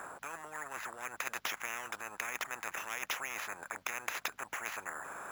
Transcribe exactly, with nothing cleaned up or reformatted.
Belmore was wanted to found an indictment of high treason against the prisoner.